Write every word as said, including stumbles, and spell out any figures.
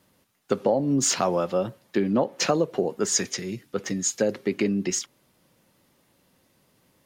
The bombs, however, do not teleport the city but instead begin destroying.